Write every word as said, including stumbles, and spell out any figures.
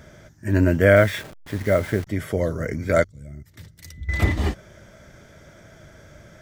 And in the dash, she's got fifty-four right exactly on it.